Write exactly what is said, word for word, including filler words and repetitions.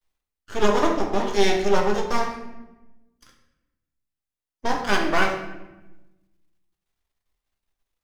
คือเราก็ต้องปกป้องเองคือเราก็จะต้องป้องกันบ้าง